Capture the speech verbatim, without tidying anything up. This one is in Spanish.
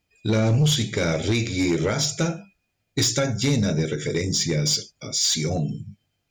La música reggae rasta está llena de referencias a Sion.